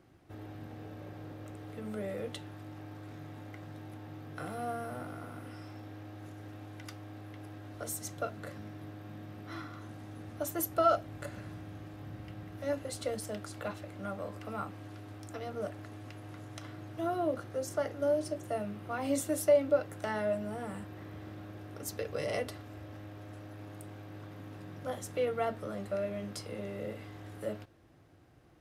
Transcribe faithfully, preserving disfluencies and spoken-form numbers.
Rude. Uh, what's this book? What's this book? I hope it's Joseph's graphic novel. Come on, let me have a look. No, there's like loads of them. Why is the same book there and there? That's a bit weird. Let's be a rebel and go into the